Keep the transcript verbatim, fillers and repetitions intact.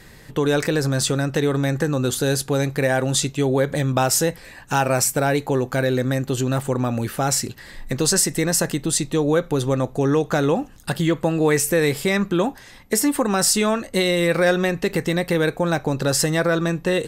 tutorial que les mencioné anteriormente, en donde ustedes pueden crear un sitio web en base a arrastrar y colocar elementos de una forma muy fácil. Entonces, si tienes aquí tu sitio web, pues bueno, colócalo. Aquí yo pongo este de ejemplo. Esta información eh, realmente que tiene que ver con la contraseña, realmente